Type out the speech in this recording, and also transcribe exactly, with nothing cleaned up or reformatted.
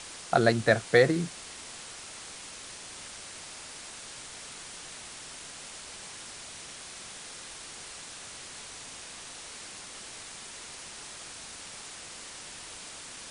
a la intemperie.